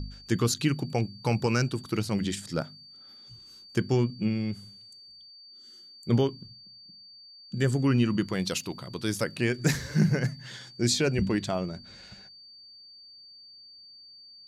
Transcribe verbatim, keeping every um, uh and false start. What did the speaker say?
tylko z kilku komponentów, które są gdzieś w tle. Typu, mm, no bo ja w ogóle nie lubię pojęcia sztuka, bo to jest takie, to jest średnio policzalne.